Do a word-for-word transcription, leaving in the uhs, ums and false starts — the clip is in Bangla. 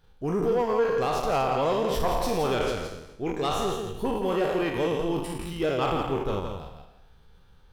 অনুপমা ম্যামের ক্লাসটা বরাবরই সবচেয়ে মজার ছিল। ওর ক্লাসে খুব মজা করে গল্প, চুটকি আর নাটক করতে হবে।